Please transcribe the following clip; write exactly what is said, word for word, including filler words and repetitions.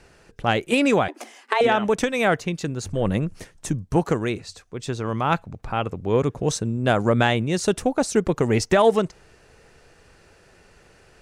play. Anyway, hey, yeah. um, we're turning our attention this morning to Bucharest, which is a remarkable part of the world, of course, in uh, Romania. So talk us through Bucharest. Delve into